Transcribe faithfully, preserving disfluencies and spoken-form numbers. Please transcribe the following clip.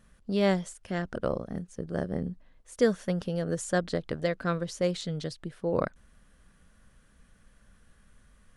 "Yes, capital," answered Levin, still thinking of the subject of their conversation just before.